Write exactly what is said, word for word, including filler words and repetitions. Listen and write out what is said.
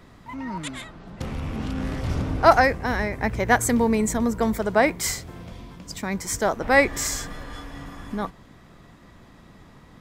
Hmm. Uh-oh, uh-oh. Okay, that symbol means someone's gone for the boat. It's trying to start the boat. Not